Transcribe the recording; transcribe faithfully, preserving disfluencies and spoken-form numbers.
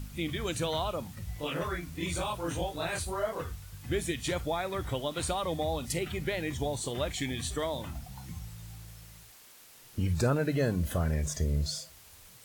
Due until autumn. But hurry, these offers won't last forever. Visit Jeff Weiler Columbus Auto Mall and take advantage while selection is strong. You've done it again, finance teams.